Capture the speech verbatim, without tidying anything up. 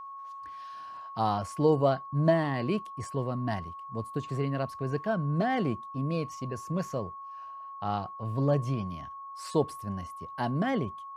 А слово «малик» и слово «малик». Вот с точки зрения арабского языка «малик» имеет в себе смысл а, владения, собственности, а «малик»